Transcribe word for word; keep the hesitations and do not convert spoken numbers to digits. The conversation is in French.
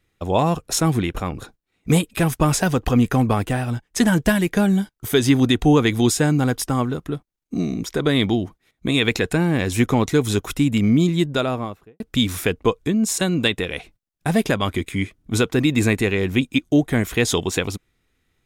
avoir sans vous les prendre. Mais quand vous pensez à votre premier compte bancaire, tu sais, dans le temps à l'école, là, vous faisiez vos dépôts avec vos scènes dans la petite enveloppe. Là. Hum, c'était bien beau. Mais avec le temps, ce vieux compte-là vous a coûté des milliers de dollars en frais, puis vous ne faites pas une scène d'intérêt. Avec la Banque Q, vous obtenez des intérêts élevés et aucun frais sur vos services.